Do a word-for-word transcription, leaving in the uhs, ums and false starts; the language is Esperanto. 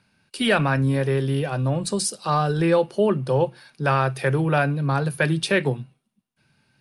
Kiamaniere li anoncos al Leopoldo la teruran malfeliĉegon?